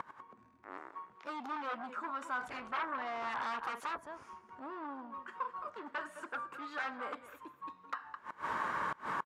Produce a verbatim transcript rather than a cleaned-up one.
Et bon, le micro me sentait bon euh, en fait ça. Mmh. Il me sent plus jamais.